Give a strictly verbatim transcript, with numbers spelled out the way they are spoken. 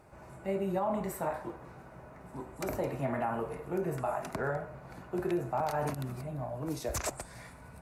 Baby, y'all need to stop. Let's take the camera down a little bit. Look at this body, girl. Look at this body. Hang on, let me show you.